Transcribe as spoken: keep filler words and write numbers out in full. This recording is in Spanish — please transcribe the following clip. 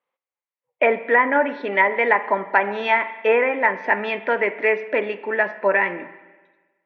El plan original de la compañía era el lanzamiento de tres películas por año.